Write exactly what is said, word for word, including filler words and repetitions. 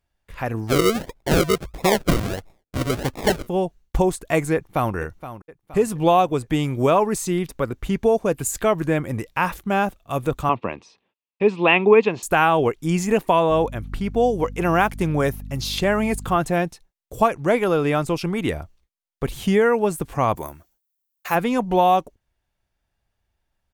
had written Edit properly with a successful post-exit founder. His blog was being well received by the people who had discovered them in the aftermath of the conference. His language and style were easy to follow, and people were interacting with and sharing his content quite regularly on social media. But here was the problem. Having a blog